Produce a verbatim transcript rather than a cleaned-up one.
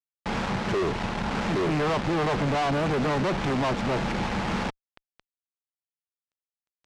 True. You're up, you're looking down there, they don't look too much, but